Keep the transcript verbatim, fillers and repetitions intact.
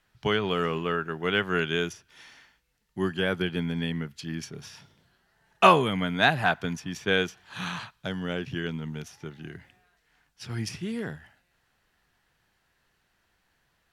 spoiler alert or whatever it is, we're gathered in the name of Jesus. Oh, and when that happens, he says, I'm right here in the midst of you. So he's here.